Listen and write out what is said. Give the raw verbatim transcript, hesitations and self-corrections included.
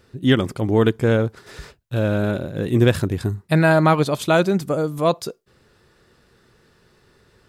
Ierland kan behoorlijk uh, uh, in de weg gaan liggen. En uh, Maurits, afsluitend, wat...